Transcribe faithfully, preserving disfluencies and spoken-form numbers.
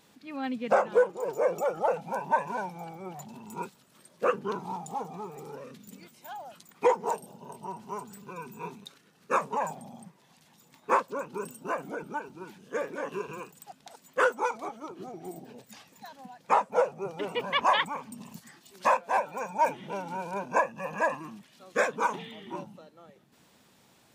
if you want to get it on. You tell him.